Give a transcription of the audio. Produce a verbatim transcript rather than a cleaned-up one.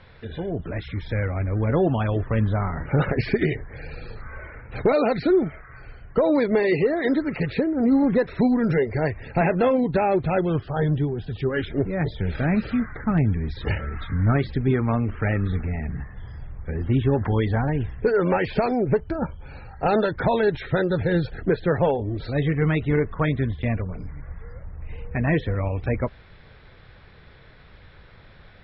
Oh, bless you, sir, I know where all my old friends are. I see. Well, Hudson, go with May here into the kitchen, and you will get food and drink. I, I have no doubt I will find you a situation. Yes, sir, thank you kindly, sir. It's nice to be among friends again. Are these your boys, Ali? Uh, my son, Victor, and a college friend of his, Mister Holmes. Pleasure to make your acquaintance, gentlemen. And now, sir, I'll take up...